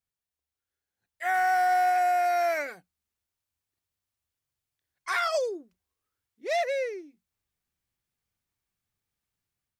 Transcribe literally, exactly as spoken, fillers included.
Uh, ow! Yee!